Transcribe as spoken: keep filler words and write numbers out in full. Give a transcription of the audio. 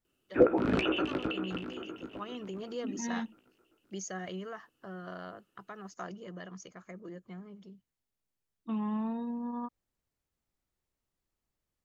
ini ini gitu. Pokoknya intinya dia bisa hmm. bisa inilah uh, apa nostalgia bareng si kakek buyutnya lagi. Oh.